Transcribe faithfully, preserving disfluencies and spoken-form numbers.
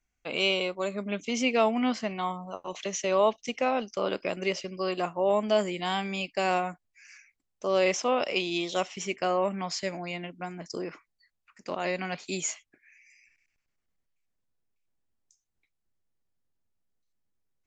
Eh, por ejemplo, en física uno se nos ofrece óptica, todo lo que vendría siendo de las ondas, dinámica, todo eso, y ya física dos no sé muy bien el plan de estudio, porque todavía no lo hice.